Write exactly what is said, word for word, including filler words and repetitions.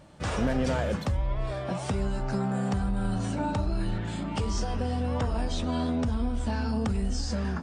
Man United. I feel it coming out my throat. Guess I better wash my mouth out with soap.